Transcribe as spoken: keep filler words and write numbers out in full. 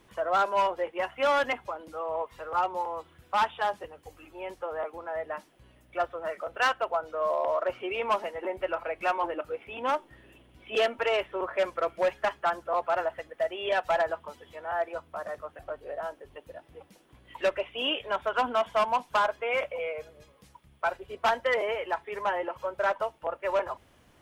observamos desviaciones, cuando observamos fallas en el cumplimiento de alguna de las cláusulas del contrato, cuando recibimos en el ente los reclamos de los vecinos, siempre surgen propuestas tanto para la Secretaría, para los concesionarios, para el Consejo Deliberante, etcétera. Lo que sí, nosotros no somos parte, eh, participante de la firma de los contratos, porque bueno,